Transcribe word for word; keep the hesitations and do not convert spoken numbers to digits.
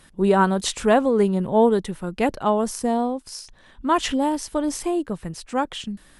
We are not traveling in order to forget ourselves, much less for the sake of instruction.